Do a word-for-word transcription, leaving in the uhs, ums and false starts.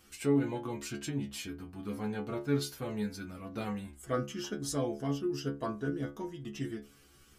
Pszczoły mogą przyczynić się do budowania braterstwa między narodami. Franciszek zauważył, że pandemia kowid dziewiętnaście